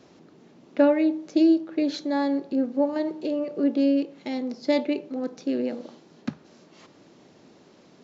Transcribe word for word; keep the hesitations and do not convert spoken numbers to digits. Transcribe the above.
Dorothy Krishnan, Yvonne Ng Uhde and Cedric Monteiro.